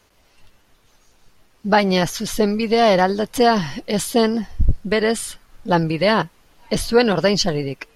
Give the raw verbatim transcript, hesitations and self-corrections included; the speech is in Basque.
Baina zuzenbidea eraldatzea ez zen, berez, lanbidea, ez zuen ordainsaririk.